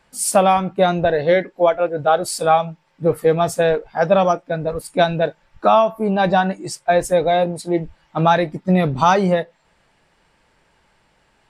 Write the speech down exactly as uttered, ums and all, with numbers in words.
सलाम के अंदर हेड क्वार्टर जो दारुस्सलाम जो फेमस है हैदराबाद के अंदर, उसके अंदर काफी न जाने इस ऐसे गैर मुस्लिम हमारे कितने भाई है